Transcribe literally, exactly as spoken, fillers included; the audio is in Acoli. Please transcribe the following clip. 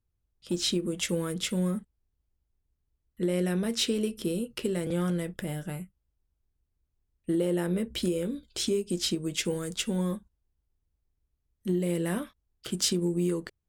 kicibo ocung acunga. Lela ma cal ki ki lanyone peke. Lela me pyem tye kicibo ocung acunga. Lela kicibo wiye